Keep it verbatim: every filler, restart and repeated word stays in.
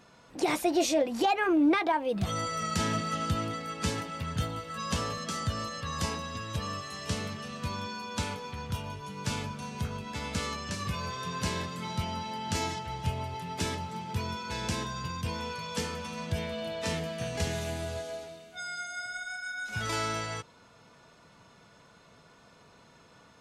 Já se těšil jenom na Davida.